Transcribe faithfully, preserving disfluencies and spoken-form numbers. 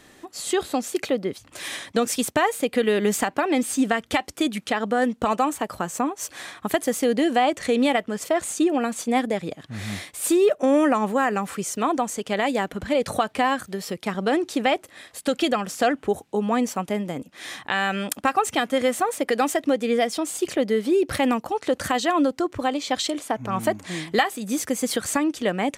sur son cycle de vie. Donc, ce qui se passe, c'est que le, le sapin, même s'il va capter du carbone pendant sa croissance, en fait, ce C O deux va être émis à l'atmosphère si on l'incinère derrière. Mmh. Si on l'envoie à l'enfouissement, dans ces cas-là, il y a à peu près les trois quarts de ce carbone qui va être stocké dans le sol pour au moins une centaine d'années. Euh, par contre, ce qui est intéressant, c'est que dans cette modélisation cycle de vie, ils prennent en compte le trajet en auto pour aller chercher le sapin. Mmh. En fait, là, ils disent que c'est sur cinq kilomètres.